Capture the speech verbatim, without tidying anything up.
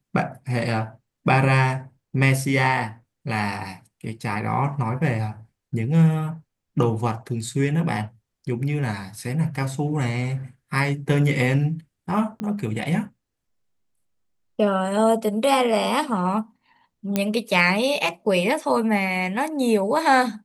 Ba, hệ à, Paramecia là cái trái đó nói về à, những ờ, đồ vật thường xuyên đó bạn, giống như là sẽ là cao su nè hay tơ nhện đó, nó kiểu vậy á. Trời ơi, tính ra là họ những cái trái ác quỷ đó thôi mà nó nhiều quá ha.